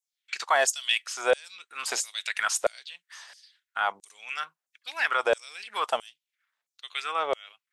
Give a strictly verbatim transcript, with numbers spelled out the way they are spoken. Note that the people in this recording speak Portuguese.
Que tu conhece também, que quiser, não sei se ela vai estar aqui na cidade. A Bruna. Tu lembra dela, ela é de boa também. Qualquer coisa eu levo ela.